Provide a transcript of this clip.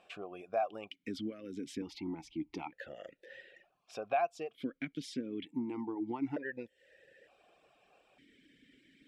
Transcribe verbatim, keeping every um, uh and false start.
truly. That link as well as at sales team rescue dot com. So that's it for episode number one hundred.